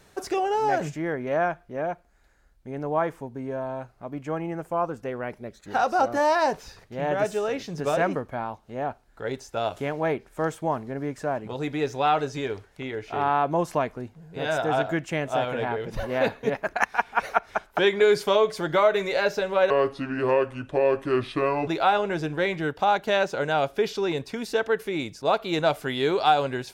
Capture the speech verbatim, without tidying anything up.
What's going on? Next year, yeah, yeah. Me and the wife will be, uh, I'll be joining you in the Father's Day rank next year. How about so, that? Yeah, congratulations, December, buddy. December, pal. Yeah. Great stuff. Can't wait. First one. Going to be exciting. Will he be as loud as you, he or she? Uh, most likely. Yeah, there's I, a good chance I that could happen. With that. Yeah, yeah. Big news, folks, regarding the S N Y T V Hockey Podcast channel. The Islanders and Rangers podcasts are now officially in two separate feeds. Lucky enough for you, Islanders